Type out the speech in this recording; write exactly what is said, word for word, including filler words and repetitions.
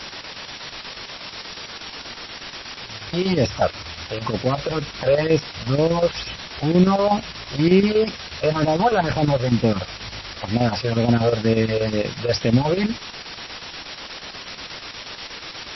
Y start. cinco, cuatro, tres, dos, uno y enhorabuena, Alejandro Pintor. Pues nada, ha sido el ganador de, de este móvil.